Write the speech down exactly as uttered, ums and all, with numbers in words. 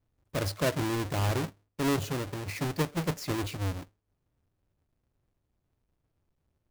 per scopi militari e non sono conosciute applicazioni civili.